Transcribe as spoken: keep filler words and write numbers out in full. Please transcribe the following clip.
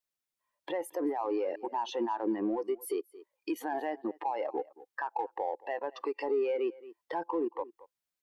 Predstavljao je u našoj narodnoj muzici izvanrednu pojavu kako po pevačkoj karijeri, tako i po